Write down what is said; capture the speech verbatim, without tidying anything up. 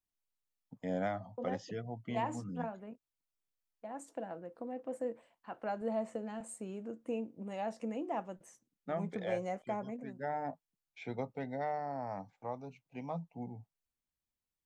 Era, Como é que... parecia E roupinha de as boneca. fraldas, hein? E as fraldas? Como é que você... A fralda de recém-nascido, tem... eu acho que nem dava Não, muito bem, é, né? Ficava chegou a bem grande. pegar, chegou a pegar fralda de prematuro.